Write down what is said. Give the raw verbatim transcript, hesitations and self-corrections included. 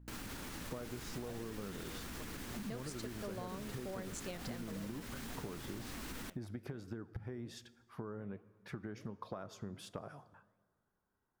by the slower learners. Noakes took the long, foreign stamped envelope. MOOC courses is because they're paced for a traditional classroom style.